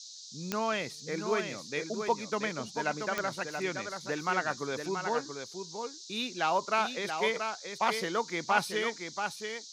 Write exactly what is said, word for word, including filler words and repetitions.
no es el dueño no es de el un dueño poquito de menos un de la mitad de las acciones, de las del Málaga Club de, Fútbol, de Fútbol y la otra y es la que otra es pase que lo que pase, pase, lo que pase